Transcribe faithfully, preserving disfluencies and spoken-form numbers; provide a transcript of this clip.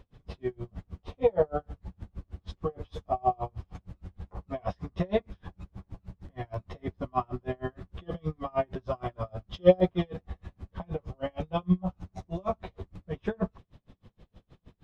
to tear strips of masking tape and tape them on there, giving my design a jagged, kind of random look. Make sure to